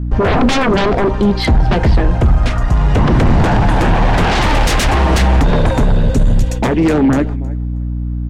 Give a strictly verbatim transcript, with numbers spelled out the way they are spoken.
What about one on each spectrum? Audio mic.